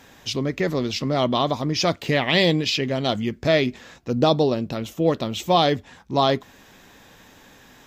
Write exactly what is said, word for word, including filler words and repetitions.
You pay the double n times four times five, like